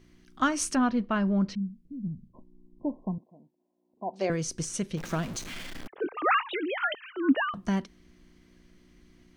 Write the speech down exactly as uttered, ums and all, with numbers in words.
I started by wanting for something, not very specific, right? That